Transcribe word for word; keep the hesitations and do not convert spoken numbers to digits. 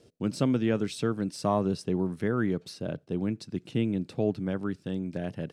When some of the other servants saw this, they were very upset. They went to the king and told him everything that had